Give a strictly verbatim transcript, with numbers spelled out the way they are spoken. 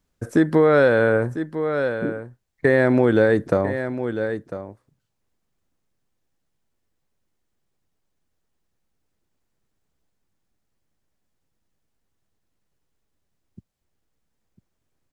Tipo, é. Tipo, é. Quem é mulher e Quem tal. é mulher e tal.